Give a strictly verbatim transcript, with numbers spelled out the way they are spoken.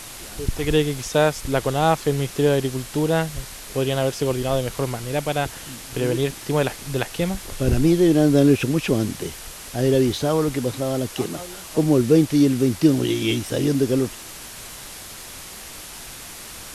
¿Usted cree que quizás la CONAF, el Ministerio de Agricultura, podrían haberse coordinado de mejor manera para prevenir el tema de las, de las quemas? Para mí deberían haberlo hecho mucho antes, haber avisado lo que pasaba a las quemas, como el veinte y el veintiuno, y, y sabiendo que al otro.